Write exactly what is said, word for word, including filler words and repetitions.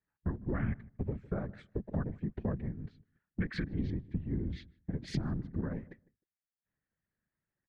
A rack of effects for quite a few plugins makes it easy to use, and it sounds great.